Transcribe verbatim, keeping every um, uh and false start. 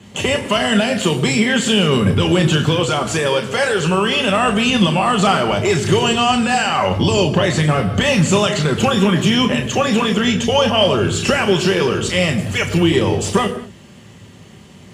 Campfire Nights will be here soon. The winter closeout sale at Fetters Marine and R V in Lamars, Iowa is going on now. Low pricing on a big selection of twenty twenty-two and twenty twenty-three toy haulers, travel trailers, and fifth wheels. From